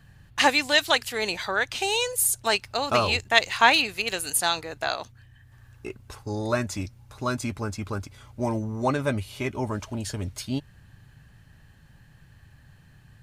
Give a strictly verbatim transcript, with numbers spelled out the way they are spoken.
Have you lived like through any hurricanes? Like, oh, the U Oh, that high U V doesn't sound good though. it, plenty, plenty, plenty, plenty. When one of them hit over in twenty seventeen,